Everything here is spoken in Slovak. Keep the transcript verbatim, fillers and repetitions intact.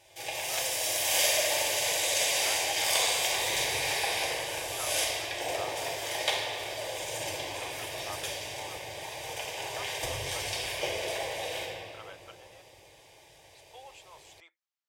Prvé tvrdenie. Spoločnosť vždy